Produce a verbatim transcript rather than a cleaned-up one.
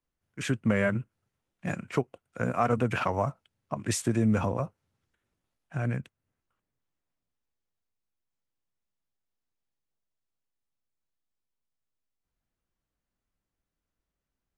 Üşütmeyen, yani çok e, arada bir hava. Tam istediğim bir hava. Yani